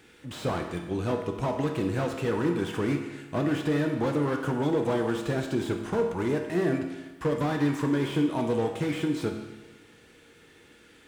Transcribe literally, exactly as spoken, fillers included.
Site that will help the public and healthcare industry understand whether a coronavirus test is appropriate and provide information on the locations of